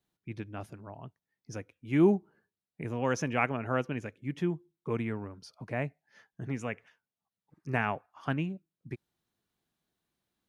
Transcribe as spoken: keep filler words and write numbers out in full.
You did nothing wrong. He's like, you, he's Laura San Giacomo and her husband. He's like, you two go to your rooms. Okay. And he's like, now, honey,